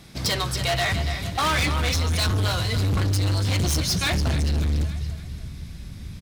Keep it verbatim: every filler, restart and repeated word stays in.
channel together. All our information is down below, and if you want to, hit the subscribe button.